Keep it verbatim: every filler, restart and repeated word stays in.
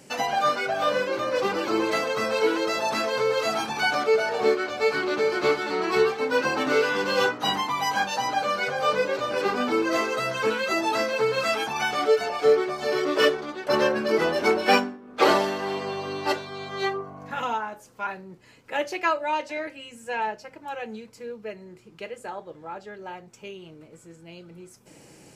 Gotta check out Roger. He's uh, check him out on YouTube and get his album. Roger Lantane is his name, and he's